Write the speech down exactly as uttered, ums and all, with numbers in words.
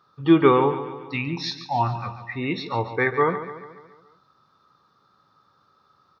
Doodle things on a piece of paper.